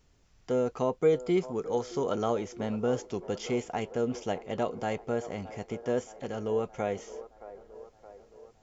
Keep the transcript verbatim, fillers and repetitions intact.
The cooperative would also allow its members to purchase items like adult diapers and catheters at a lower price.